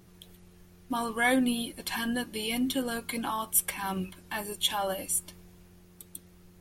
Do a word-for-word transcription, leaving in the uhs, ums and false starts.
Mulroney attended the Interlochen Arts Camp as a cellist.